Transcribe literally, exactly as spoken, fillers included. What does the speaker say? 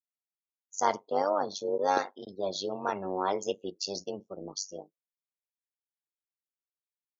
Cerqueu ajuda i llegiu manuals i fitxers d'informació.